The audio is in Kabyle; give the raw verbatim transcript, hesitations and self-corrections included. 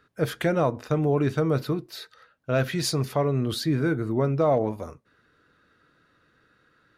Efk-aneɣ-d tamuɣli tamatut ɣef yisenfaren n usideg d wanda wwḍen.